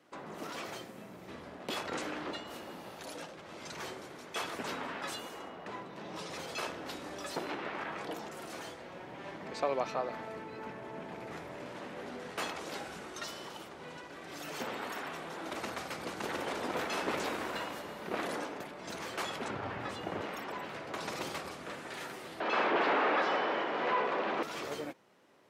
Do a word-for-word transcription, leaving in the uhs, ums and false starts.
Qué salvajada.